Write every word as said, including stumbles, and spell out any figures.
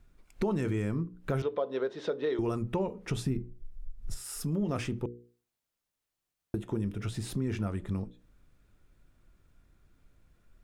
To neviem. Každopádne veci sa dejú. Len to, čo si smú naši po... to, čo si smieš navyknúť.